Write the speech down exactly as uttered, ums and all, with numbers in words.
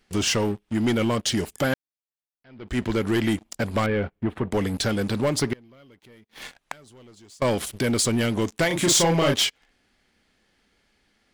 the show. You mean a lot to your fans and the people that really admire your footballing talent. And once again, Lila K, as well as yourself, Dennis Onyango, thank you so much.